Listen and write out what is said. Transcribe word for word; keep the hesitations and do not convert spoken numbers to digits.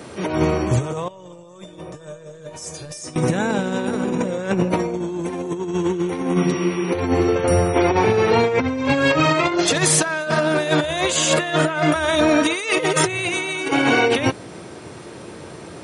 ورای دست رسیدن بود چه سرنوشت غم انگیزی